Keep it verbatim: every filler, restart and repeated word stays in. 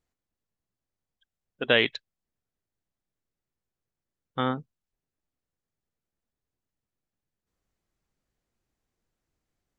Right. हाँ।